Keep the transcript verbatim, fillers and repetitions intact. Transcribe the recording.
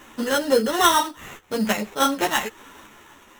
mình ôm được đúng không? Mình phải ôm các bạn